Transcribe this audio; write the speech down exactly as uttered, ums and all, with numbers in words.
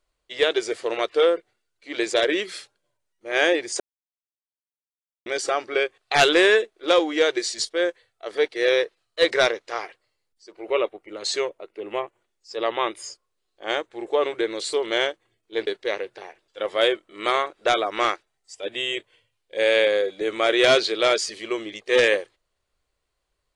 Il y a des informateurs qui les arrivent, mais ils me semble aller là où il y a des suspects avec un, un grand retard. C'est pourquoi la population actuellement se lamente. Hein? Pourquoi nous dénonçons mais l'N D P en retard. Travailler main dans la main, c'est-à-dire euh, les mariages là civilo-militaires.